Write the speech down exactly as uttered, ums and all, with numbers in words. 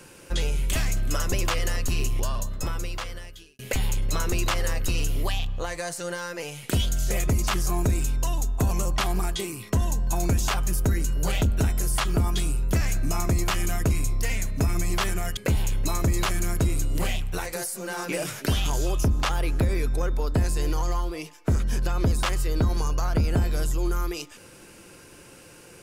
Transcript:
Mami ven aquí, mami ven aquí, mami ven aquí, like a tsunami. Bad bitches on me, all up on my D, on a shopping spree, wet like a tsunami. Mami ven aquí, mami ven aquí, mami ven aquí, wet like a tsunami. Yeah. I want your body, girl, your cuerpo dancing all on me. Diamonds dancing on my body like a tsunami.